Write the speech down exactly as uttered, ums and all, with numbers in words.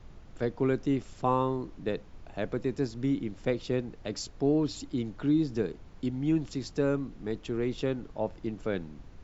Faculty found that hepatitis B infection exposure increased the immune system maturation of infant.